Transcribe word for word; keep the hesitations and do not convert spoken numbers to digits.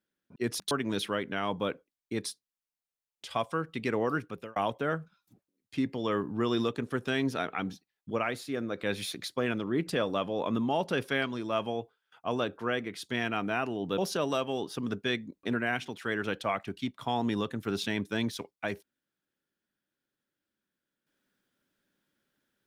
It's sorting this right now, but it's tougher to get orders, but they're out there. People are really looking for things. I, I'm what I see on, like, as you explained, on the retail level, on the multifamily level, I'll let Greg expand on that a little bit. Wholesale level, some of the big international traders I talk to keep calling me looking for the same thing. So I